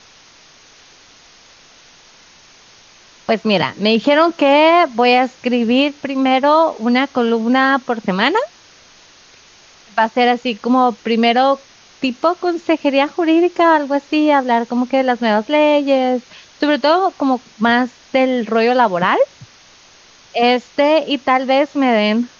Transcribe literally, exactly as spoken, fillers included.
Pues mira, me dijeron que voy a escribir primero una columna por semana. Va a ser así como primero tipo consejería jurídica, algo así, hablar como que de las nuevas leyes, sobre todo como más del rollo laboral. Este, y tal vez me den